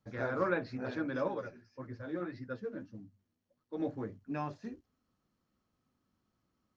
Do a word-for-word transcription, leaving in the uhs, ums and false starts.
que agarró la licitación de la obra, porque salió la licitación en Zoom. ¿Cómo fue? No, sí.